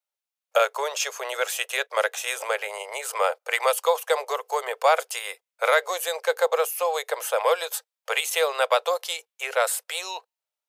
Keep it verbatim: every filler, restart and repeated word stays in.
Окончив университет марксизма-ленинизма при Московском горкоме партии, Рогозин, как образцовый комсомолец, присел на потоки и распил